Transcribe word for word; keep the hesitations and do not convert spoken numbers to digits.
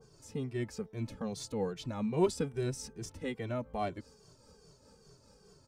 sixteen gigs of internal storage. Now most of this is taken up by the